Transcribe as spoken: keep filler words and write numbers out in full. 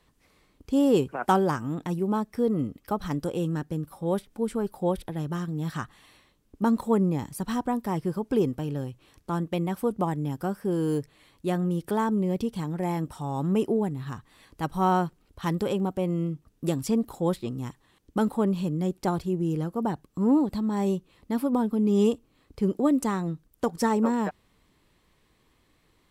ที่ตอนหลังอายุมากขึ้นก็ผันตัวเองมาเป็นโค้ชผู้ช่วยโค้ชอะไรบ้างเนี่ยค่ะบางคนเนี่ยสภาพร่างกายคือเขาเปลี่ยนไปเลยตอนเป็นนักฟุตบอลเนี่ยก็คือยังมีกล้ามเนื้อที่แข็งแรงผอมไม่อ้วนนะคะแต่พอผันตัวเองมาเป็นอย่างเช่นโค้ชอย่างเงี้ยบางคนเห็นในจอทีวีแล้วก็แบบโอ้ทำไมนักฟุตบอลคนนี้ถึงอ้วนจังตกใจมาก